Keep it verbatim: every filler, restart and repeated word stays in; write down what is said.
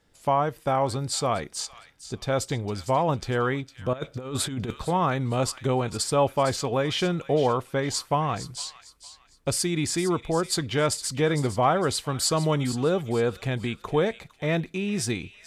five thousand sites. The testing was voluntary, but those who decline must go into self-isolation or face fines. A C D C report suggests getting the virus from someone you live with can be quick and easy.